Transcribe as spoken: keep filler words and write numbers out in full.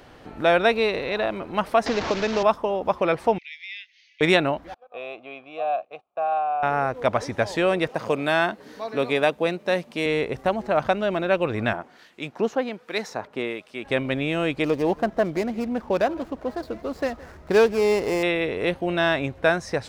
La verdad que era más fácil esconderlo bajo, bajo la alfombra. Hoy día no. Eh, y hoy día esta capacitación y esta jornada lo que da cuenta es que estamos trabajando de manera coordinada. Incluso hay empresas que, que, que han venido y que lo que buscan también es ir mejorando sus procesos. Entonces creo que eh, es una instancia